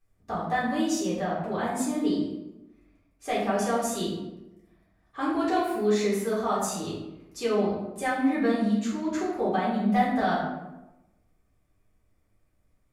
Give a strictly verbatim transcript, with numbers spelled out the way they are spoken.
导弹威胁的不安心理。下一条消息，韩国政府十四号起就将日本移出出口白名单的